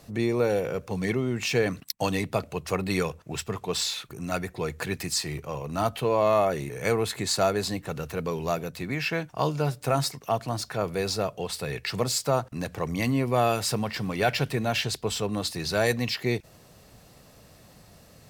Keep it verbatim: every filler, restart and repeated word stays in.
bile pomirujuće. On je ipak potvrdio, usprkos navikloj kritici NATO-a i europskih saveznika, da treba ulagati više, ali da transatlantska veza ostaje čvrsta, nepromjenjiva, samo ćemo jačati naše sposobnosti zajednički.